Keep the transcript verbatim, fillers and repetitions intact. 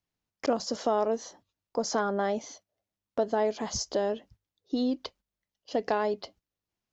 Dros y ffordd, gwasanaeth, byddai'r rhestr, hyd, llygaid.